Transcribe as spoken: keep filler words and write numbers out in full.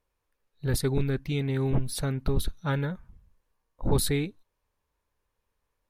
La segunda tiene un santos Ana, Jose